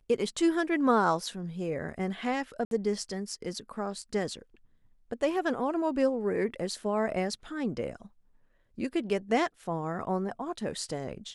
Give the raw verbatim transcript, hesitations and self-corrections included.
It is two hundred miles from here, and half of the distance is across desert. But they have an automobile route as far as Pinedale. You could get that far on the auto stage.